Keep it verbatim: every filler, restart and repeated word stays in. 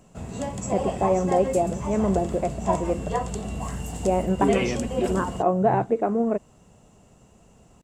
etika yang baik ya, maksudnya membantu H R gitu ya, entah ya, ya, terima atau enggak, tapi kamu ngerti